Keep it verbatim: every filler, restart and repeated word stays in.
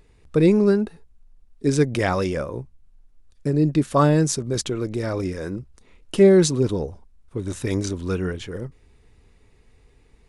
But England is a Gallio, and in defiance of Mister Le Gallienne, cares little for the things of literature.